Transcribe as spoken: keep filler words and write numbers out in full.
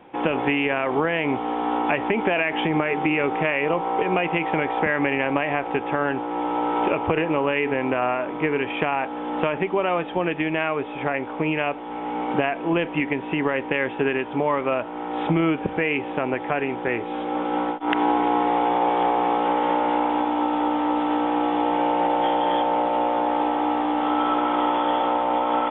of the uh, ring, I think that actually might be okay. It'll, it might take some experimenting. I might have to turn, uh, put it in the lathe and uh, give it a shot. So I think what I just want to do now is to try and clean up that lip you can see right there so that it's more of a smooth face on the cutting face.